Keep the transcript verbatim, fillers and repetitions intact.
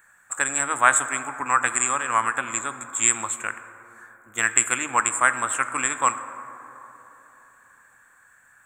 करेंगे यहाँ पे Y supreme court could not agree on environmental release of GM mustard, genetically modified mustard को लेकर कौन